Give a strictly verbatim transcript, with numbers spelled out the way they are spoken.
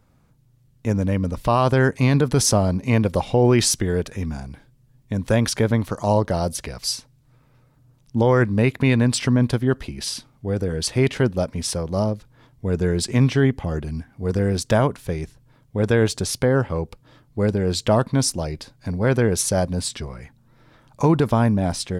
In the name of the Father, and of the Son, and of the Holy Spirit, amen. In thanksgiving for all God's gifts. Lord, make me an instrument of your peace. Where there is hatred, let me sow love. Where there is injury, pardon. Where there is doubt, faith. Where there is despair, hope. Where there is darkness, light. And where there is sadness, joy. O divine Master,